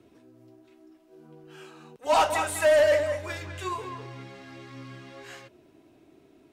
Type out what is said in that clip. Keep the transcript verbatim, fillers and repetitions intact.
What you say you will do,